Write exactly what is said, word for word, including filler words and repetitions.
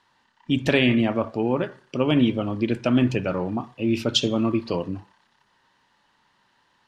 I treni a vapore provenivano direttamente da Roma e vi facevano ritorno.